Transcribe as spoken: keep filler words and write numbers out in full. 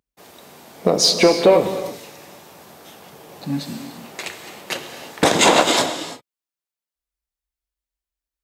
That's the job done. Nice.